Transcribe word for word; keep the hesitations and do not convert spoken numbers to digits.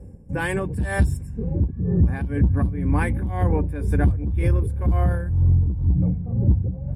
dyno test. We'll have it probably in my car. We'll test it out in Caleb's car.